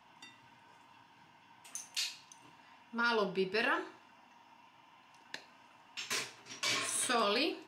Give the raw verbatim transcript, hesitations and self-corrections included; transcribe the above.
malo bibera, soli,